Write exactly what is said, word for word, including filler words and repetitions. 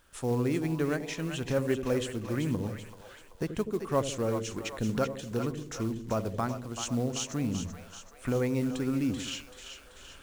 For leaving directions at every place for Grimo, they took a crossroads which conducted the little troop by the bank of a small stream flowing into the Lys.